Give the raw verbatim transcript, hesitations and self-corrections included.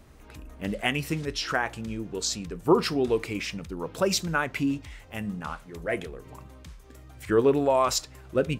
And anything that's tracking you will see the virtual location of the replacement I P and not your regular one. If you're a little lost, let me